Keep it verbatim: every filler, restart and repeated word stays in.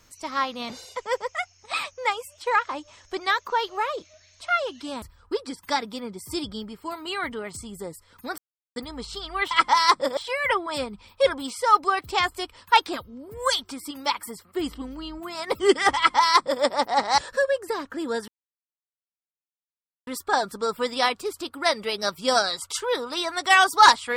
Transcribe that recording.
to hide in. Nice try, but not quite right. Try again. We just gotta get into City Game before Mirador sees us. Once the new machine, we're sure to win. It'll be so blurtastic. I can't wait to see Max's face when we win. Who exactly was responsible for the artistic rendering of yours truly in the girls' washroom?